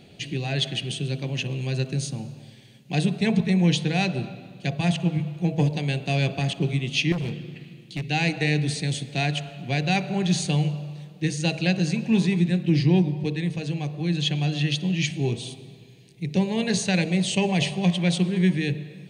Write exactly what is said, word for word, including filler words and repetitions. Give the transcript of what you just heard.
os pilares que as pessoas acabam chamando mais atenção. Mas o tempo tem mostrado que a parte comportamental e a parte cognitiva, que dá a ideia do senso tático, vai dar a condição desses atletas, inclusive dentro do jogo, poderem fazer uma coisa chamada gestão de esforço. Então, não necessariamente só o mais forte vai sobreviver.